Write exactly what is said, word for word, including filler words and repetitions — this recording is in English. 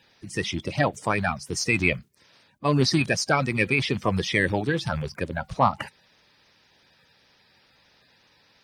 its issue to help finance the stadium. Moan received a standing ovation from the shareholders and was given a plaque.